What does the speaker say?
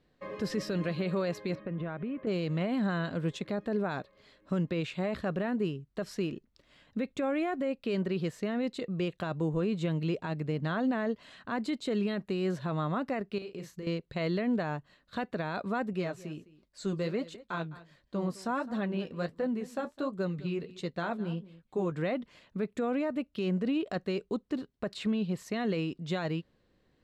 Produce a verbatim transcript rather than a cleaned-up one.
ਤੁਸੀਂ ਸੁਣ ਰਹੇ ਹੋ ਐਸ ਬੀ ਐਸ ਪੰਜਾਬੀ ਤੇ ਮੈਂ ਹਾਂ ਰੁਚਿਕਾ ਤਲਵਾਰ। ਹੁਣ ਪੇਸ਼ ਹੈ ਖਬਰਾਂ ਦੀ ਤਫਸੀਲ। ਵਿਕਟੋਰੀਆ ਦੇ ਕੇਂਦਰੀ ਹਿੱਸਿਆਂ ਵਿੱਚ ਬੇਕਾਬੂ ਹੋਈ ਜੰਗਲੀ ਅੱਗ ਦੇ ਨਾਲ ਨਾਲ ਅੱਜ ਚੱਲੀਆਂ ਤੇਜ਼ ਹਵਾਵਾਂ ਕਰਕੇ ਇਸ ਦੇ ਫੈਲਣ ਦਾ ਖਤਰਾ ਵੱਧ ਗਿਆ ਸੀ। ਸੂਬੇ ਵਿੱਚ ਅੱਗ ਤੋਂ ਸਾਵਧਾਨੀ ਵਰਤਣ ਦੀ ਸਭ ਤੋਂ ਗੰਭੀਰ ਚੇਤਾਵਨੀ ਕੋਡ ਰੈੱਡ ਵਿਕਟੋਰੀਆ ਦੇ ਕੇਂਦਰੀ ਅਤੇ ਉੱਤਰ ਪੱਛਮੀ ਹਿੱਸਿਆਂ ਲਈ ਜਾਰੀ